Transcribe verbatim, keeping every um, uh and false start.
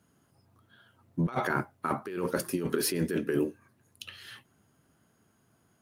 Vaca a Pedro Castillo, presidente del Perú.